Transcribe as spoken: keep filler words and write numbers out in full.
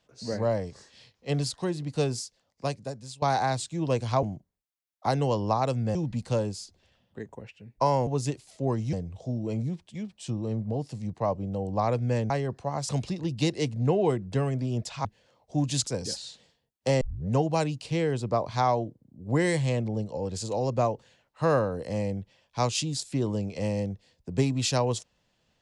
Right. right. And it's crazy because, like, that. This is why I ask you, like, how I know a lot of men because. Great question. Um, was it for you and who and you you two and both of you probably know a lot of men entire process completely get ignored during the entire who just says yes. And nobody cares about how we're handling all of this. It's all about her and how she's feeling and the baby showers.